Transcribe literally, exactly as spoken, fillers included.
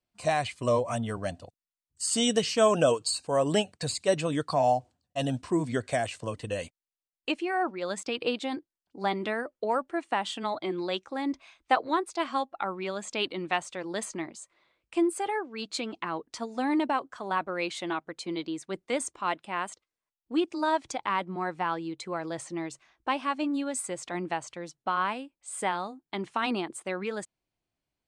cash flow on your rental. See the show notes for a link to schedule your call and improve your cash flow today. If you're a real estate agent, lender, or professional in Lakeland that wants to help our real estate investor listeners, consider reaching out to learn about collaboration opportunities with this podcast. We'd love to add more value to our listeners by having you assist our investors buy, sell, and finance their real estate.